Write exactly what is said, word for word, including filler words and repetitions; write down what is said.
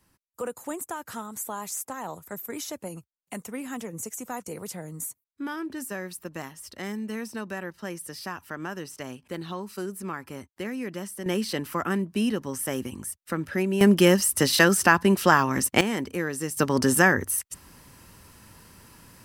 Go to quince.com slash style for free shipping and three sixty-five day returns. Mom deserves the best, and there's no better place to shop for Mother's Day than Whole Foods Market. They're your destination for unbeatable savings, from premium gifts to show-stopping flowers and irresistible desserts.